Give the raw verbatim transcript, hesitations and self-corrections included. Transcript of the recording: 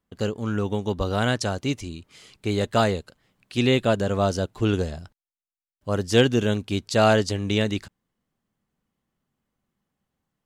کر ان لوگوں کو بھگانا چاہتی تھی کہ یکایک قلعے کا دروازہ کھل گیا اور زرد رنگ کی چار جھنڈیاں دکھا